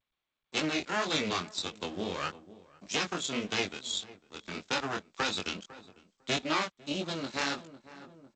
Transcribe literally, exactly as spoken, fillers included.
In the early months of the war, Jefferson Davis, the Confederate president, did not even have